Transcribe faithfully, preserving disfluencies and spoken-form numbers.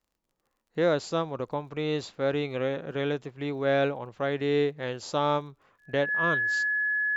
here are some of the companies faring re relatively well on Friday and some that aren't.